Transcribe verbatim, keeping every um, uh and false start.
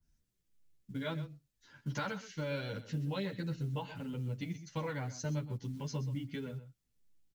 بجد. انت عارف آه، في المية كده في البحر لما تيجي تتفرج على السمك وتتبسط بيه كده،